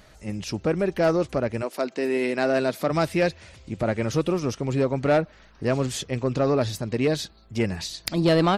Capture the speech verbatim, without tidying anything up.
en supermercados, para que no falte de nada en las farmacias y para que nosotros, los que hemos ido a comprar, hayamos encontrado las estanterías llenas. Y además